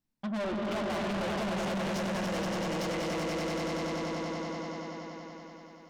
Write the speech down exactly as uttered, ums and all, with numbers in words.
然后要把那个动物